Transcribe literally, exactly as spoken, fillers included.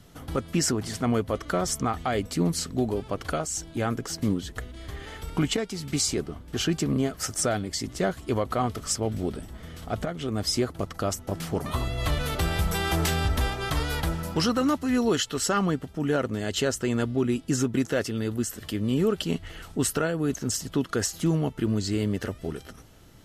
Подписывайтесь на мой подкаст на iTunes, Google Podcasts, Яндекс.Мьюзик. Включайтесь в беседу, пишите мне в социальных сетях и в аккаунтах «Свободы», а также на всех подкаст-платформах. Уже давно повелось, что самые популярные, а часто и наиболее изобретательные выставки в Нью-Йорке устраивает Институт костюма при музее Метрополитен.